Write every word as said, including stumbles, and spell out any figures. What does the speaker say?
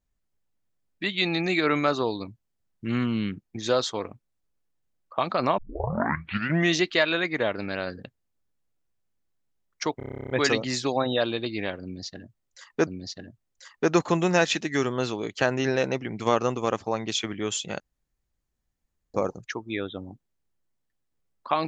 Bir günlüğüne görünmez oldum. Hmm, güzel soru. Kanka ne yap? Girilmeyecek yerlere girerdim herhalde. Çok böyle Mesela. gizli olan yerlere girerdim mesela. Ve, Mesela. ve dokunduğun her şeyde görünmez oluyor. Kendi elinle ne bileyim duvardan duvara falan geçebiliyorsun yani. Pardon. Çok iyi o zaman. Kanka